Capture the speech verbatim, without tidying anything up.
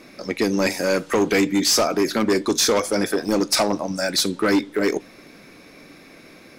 McGinley, uh, pro debut Saturday. It's going to be a good show. If anything, the other talent on there, there's some great, great